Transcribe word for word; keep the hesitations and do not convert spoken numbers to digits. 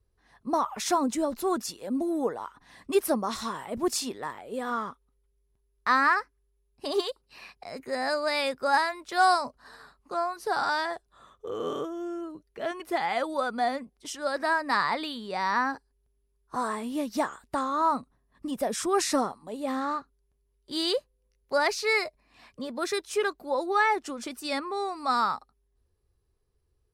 马上就要做节目了，你怎么还不起来呀？啊，嘿嘿，各位观众，刚才，呃，刚才我们说到哪里呀？哎呀，亚当，你在说什么呀？咦，博士，你不是去了国外主持节目吗？